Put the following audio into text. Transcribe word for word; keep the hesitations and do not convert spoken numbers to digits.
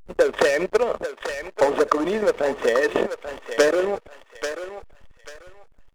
del centro, del centro, el jacobinisme francès, però, però